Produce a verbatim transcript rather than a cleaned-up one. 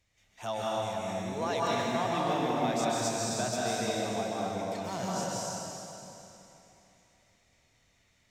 health, and life. And probably one of my sisters the best day of my life because